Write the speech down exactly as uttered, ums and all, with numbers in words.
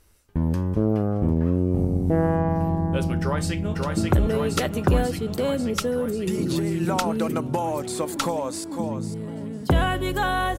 There's my dry signal, dry signal, dry signal, dry signal, dry signal, dry signal. D J Lord on the boards, of course, course. Just because